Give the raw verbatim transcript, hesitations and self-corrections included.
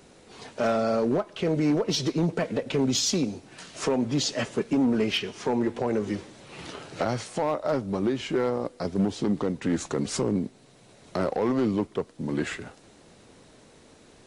Uh, what can be, what is the impact that can be seen from this effort in Malaysia, from your point of view? As far as Malaysia, as a Muslim country is concerned, I always looked up to Malaysia.